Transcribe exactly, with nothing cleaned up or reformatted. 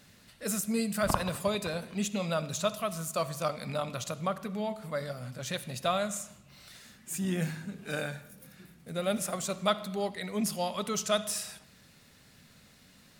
Es ist mir jedenfalls eine Freude, nicht nur im Namen des Stadtrats, das darf ich sagen, im Namen der Stadt Magdeburg, weil ja der Chef nicht da ist, Sie äh, in der Landeshauptstadt Magdeburg, in unserer Otto-Stadt,